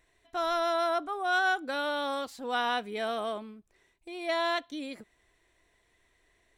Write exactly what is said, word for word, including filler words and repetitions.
pobłogosławią, jakich